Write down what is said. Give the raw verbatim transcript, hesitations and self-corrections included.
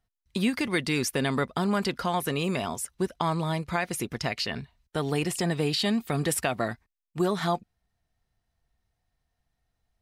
You could reduce the number of unwanted calls and emails with online privacy protection. The latest innovation from Discover will help